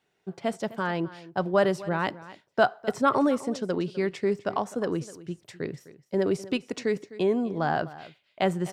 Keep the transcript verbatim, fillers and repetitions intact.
testifying of what is right. But it's not only essential that we hear truth, but also that we speak truth and that we speak the truth in love as this